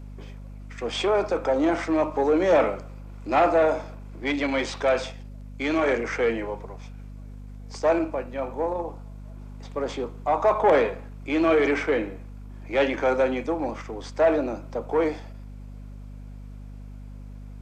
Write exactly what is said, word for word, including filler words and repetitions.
что все это, конечно, полумера. Надо, видимо, искать иное решение вопроса. Сталин поднял голову и спросил: а какое иное решение? Я никогда не думал, что у Сталина такой